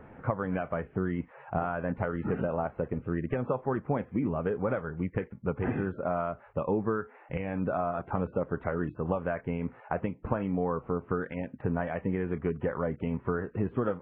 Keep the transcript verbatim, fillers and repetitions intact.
covering that by three. Uh, then Tyrese hit that last second three to get himself forty points. We love it. Whatever. We picked the Pacers, uh, the over, and uh, a ton of stuff for Tyrese. So love that game. I think plenty more for, for Ant tonight. I think it is a good get-right game for his sort of